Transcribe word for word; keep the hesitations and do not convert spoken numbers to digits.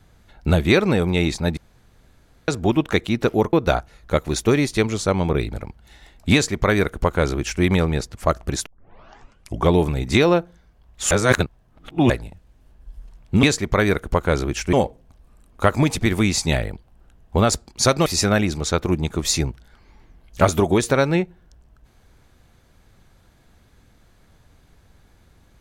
Наверное, у меня есть надежда, что сейчас будут какие-то оргода, как в истории с тем же самым Реймером. Если проверка показывает, что имел место факт преступления, уголовное дело, слушание. Но если проверка показывает, что... Но, как мы теперь выясняем, у нас с одной профессионализма сотрудников СИН, а с другой стороны...